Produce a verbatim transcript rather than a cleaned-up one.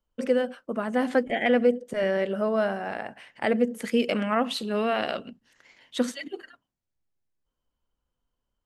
كده وبعدها فجأة قلبت آه، اللي هو قلبت سخيف، معرفش اللي هو شخصيته كده.